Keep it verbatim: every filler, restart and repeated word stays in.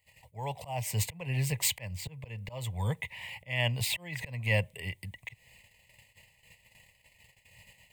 world-class system, but it is expensive, but it does work. And Surrey's going to get... It,